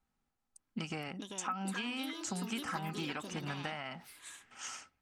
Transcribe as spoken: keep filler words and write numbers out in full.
이게 이게 장기, 장기, 중기, 중기, 단기 이렇게 있는데